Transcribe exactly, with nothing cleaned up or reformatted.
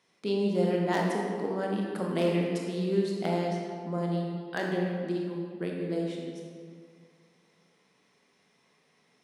things that are not typical money come later to be used as money under legal regulations.